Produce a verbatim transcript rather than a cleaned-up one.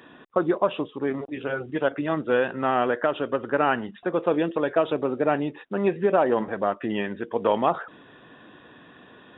Chodzi o oszust, który mówi, że zbiera pieniądze na Lekarzy Bez Granic. Z tego co wiem, to Lekarze Bez Granic no nie zbierają chyba pieniędzy po domach.